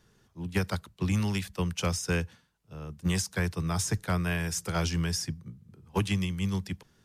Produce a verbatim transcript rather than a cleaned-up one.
ľudia tak plynuli v tom čase, dneska je to nasekané, strážime si hodiny, minúty